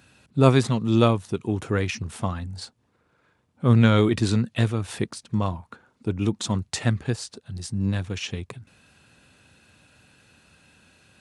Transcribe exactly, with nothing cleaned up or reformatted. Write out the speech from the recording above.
Love is not love that alteration finds. Oh no, it is an ever-fixed mark that looks on tempest and is never shaken.